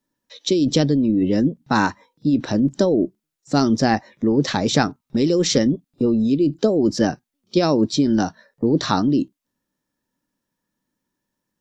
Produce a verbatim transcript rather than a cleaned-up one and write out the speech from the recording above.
这一家的女人把一盆豆放在炉台上，没留神，有一粒豆子掉进了炉膛里。